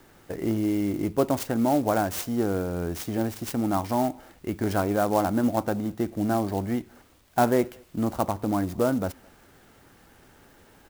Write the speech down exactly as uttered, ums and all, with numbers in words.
Et, et potentiellement, voilà, si, euh, si j'investissais mon argent et que j'arrivais à avoir la même rentabilité qu'on a aujourd'hui avec notre appartement à Lisbonne, bah,